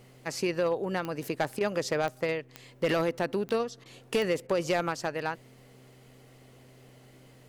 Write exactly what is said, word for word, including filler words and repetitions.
Ha sido una modificación que se va a hacer de los estatutos, que después ya más adelante